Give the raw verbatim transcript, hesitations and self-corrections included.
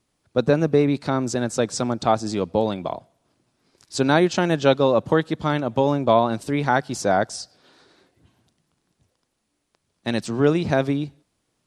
But then the baby comes and it's like someone tosses you a bowling ball. So now you're trying to juggle a porcupine, a bowling ball, and three hacky sacks. And it's really heavy,